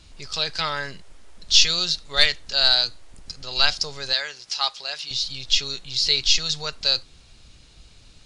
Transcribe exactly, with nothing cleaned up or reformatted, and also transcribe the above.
you click on choose right at uh, the left over there, the top left. You you choose. You say choose what the